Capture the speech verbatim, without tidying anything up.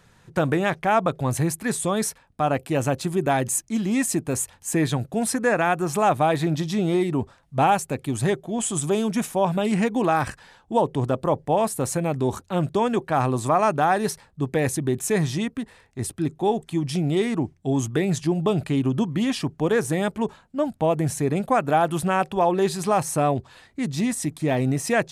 Também acaba com as restrições para que as atividades ilícitas sejam consideradas lavagem de dinheiro. Basta que os recursos venham de forma irregular. O autor da proposta, senador Antônio Carlos Valadares, do P S B de Sergipe, explicou que o dinheiro ou os bens de um banqueiro do bicho, por exemplo, não podem ser enquadrados na atual legislação e disse que a iniciativa